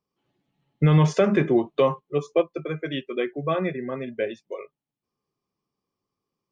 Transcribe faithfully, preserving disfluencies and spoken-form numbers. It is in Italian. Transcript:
Nonostante tutto, lo sport preferito dai cubani rimane il baseball.